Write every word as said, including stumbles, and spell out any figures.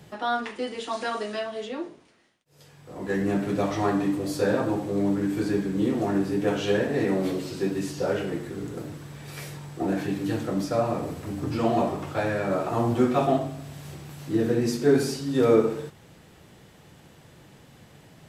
On n'a pas invité des chanteurs des mêmes régions? On gagnait un peu d'argent avec des concerts, donc on les faisait venir, on les hébergeait et on faisait des stages avec eux. On a fait venir comme ça beaucoup de gens, à peu près un ou deux par an. Il y avait l'aspect aussi... Euh,